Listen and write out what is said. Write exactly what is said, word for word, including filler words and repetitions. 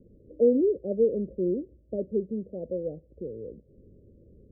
only ever improved by taking proper rest periods.